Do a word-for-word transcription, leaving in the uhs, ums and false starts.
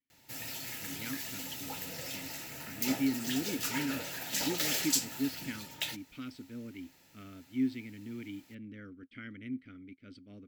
And the outcomes we want to see. Maybe an annuity, why not? We want people to discount the possibility of using an annuity in their retirement income because of all the